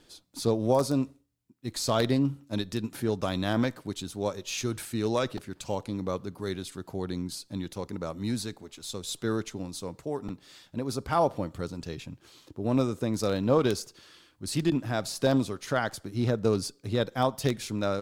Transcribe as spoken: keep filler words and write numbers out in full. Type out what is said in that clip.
So it wasn't exciting and it didn't feel dynamic, which is what it should feel like if you're talking about the greatest recordings and you're talking about music, which is so spiritual and so important. And it was a PowerPoint presentation. But one of the things that I noticed was he didn't have stems or tracks, but he had those, he had outtakes from the